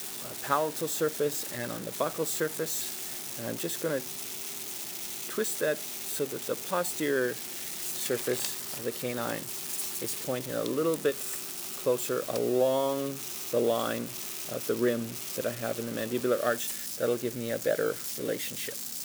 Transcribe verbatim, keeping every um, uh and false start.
uh, palatal surface and on the buccal surface. And I'm just going to twist that so that the posterior surface of the canine is pointing a little bit closer along the line of the rim that I have in the mandibular arch. That'll give me a better relationship.